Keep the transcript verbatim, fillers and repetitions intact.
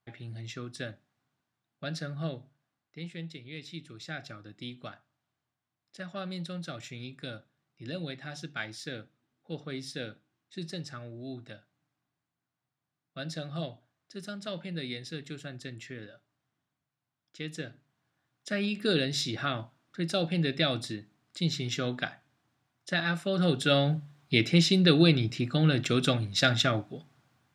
平衡修正。完成后，点选检阅器左下角的滴管，在画面中找寻一个你认为它是白色或灰色，是正常无误的。完成后，这张照片的颜色就算正确了。接着，再依个人喜好对照片的调子进行修改。在 iPhoto 中也贴心的为你提供了九种影像效果，